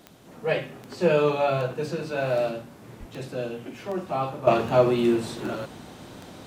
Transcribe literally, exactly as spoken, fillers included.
Right. So uh, this is uh, just a short talk about how we use uh,